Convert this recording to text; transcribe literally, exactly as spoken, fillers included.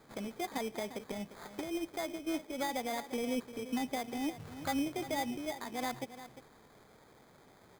इसे खाली कर सकते हैं। प्ले लिस्ट कर दीजिए। इसके बाद अगर आप प्ले लिस्ट देखना चाहते हैं कम्युनिटी टैब दिए, अगर आप